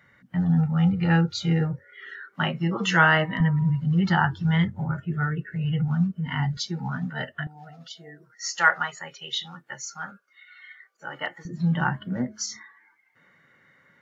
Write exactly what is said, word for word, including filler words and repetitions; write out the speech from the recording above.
And then I'm going to go to my Google Drive, and I'm going to make a new document, or if you've already created one, you can add to one, but I'm going to start my citation with this one. So I got this as a new document.